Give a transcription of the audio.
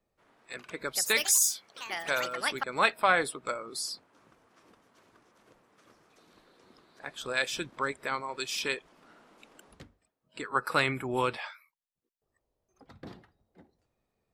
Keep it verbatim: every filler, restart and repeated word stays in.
And pick up sticks, because we can light fires with those. Actually, I should break down all this shit. Get reclaimed wood.